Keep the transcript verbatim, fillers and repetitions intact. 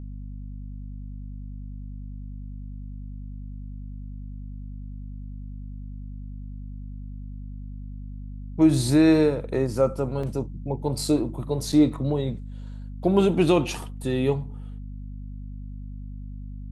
Pois é, é exatamente o que me aconteceu, o que acontecia comigo. Como os episódios repetiam,